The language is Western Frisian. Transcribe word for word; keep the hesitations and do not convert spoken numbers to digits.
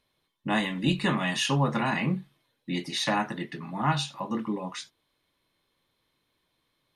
Nei in wike mei in soad rein wie it dy saterdeitemoarns aldergelokst.